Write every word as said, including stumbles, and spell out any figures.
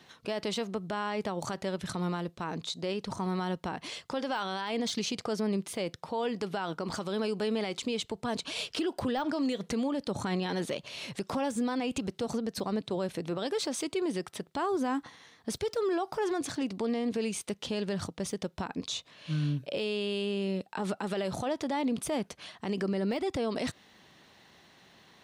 אוקיי, אתה יושב בבית, ארוחת ערב וחממה לפאנץ', דייט או חממה לפאנץ', כל דבר, העין השלישית כל הזמן נמצאת, כל דבר, גם חברים היו באים אליי, תשמעי, יש פה פאנץ', כאילו כולם גם נרתמו לתוך העניין הזה, וכל הזמן הייתי בתוך זה בצורה מטורפת, וברגע שעשיתי מזה קצת פאוזה, אז פתאום לא כל הזמן צריך להתבונן ולהסתכל ולחפש את הפאנץ'. Mm. אבל היכולת עדיין נמצאת. אני גם מלמדת היום איך